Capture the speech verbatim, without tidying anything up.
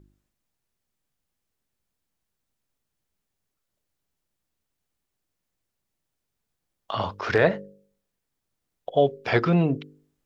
아, 그래? 어, 백은